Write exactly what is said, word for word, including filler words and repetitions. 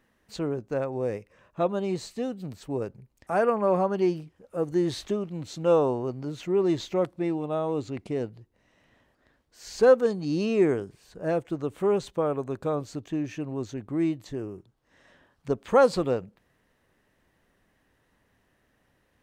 answer it that way. How many students would? I don't know how many of these students know, and this really struck me when I was a kid. Seven years after the first part of the Constitution was agreed to, the President